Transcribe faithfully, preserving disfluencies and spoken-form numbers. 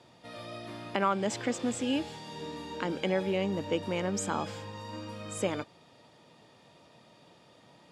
And on this Christmas Eve, I'm interviewing the big man himself, Santa.